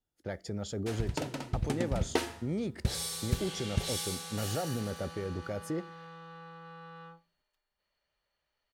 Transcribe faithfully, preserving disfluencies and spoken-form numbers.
w trakcie naszego życia. A ponieważ nikt nie uczy nas o tym na żadnym etapie edukacji,